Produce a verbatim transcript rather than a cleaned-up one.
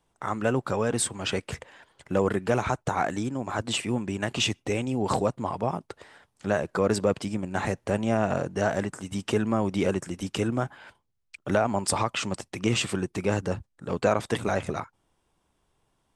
عامله له كوارث ومشاكل. لو الرجاله حتى عاقلين ومحدش فيهم بيناكش التاني واخوات مع بعض، لا الكوارث بقى بتيجي من الناحيه التانية. ده قالت لي دي كلمه ودي قالت لي دي كلمه. لا ما انصحكش، ما تتجهش في الاتجاه ده، لو تعرف تخلع اخلع.